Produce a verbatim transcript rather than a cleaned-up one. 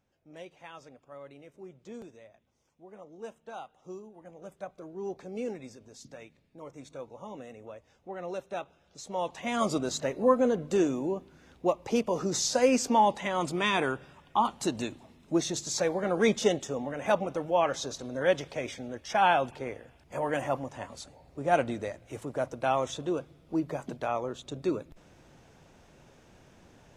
make housing a priority. And if we do that, we're going to lift up who? We're going to lift up the rural communities of this state, Northeast Oklahoma anyway. We're going to lift up the small towns of this state. We're going to do what people who say small towns matter ought to do, which is to say we're going to reach into them. We're going to help them with their water system and their education and their child care. And we're going to help them with housing. We've got to do that. If we've got the dollars to do it, we've got the dollars to do it.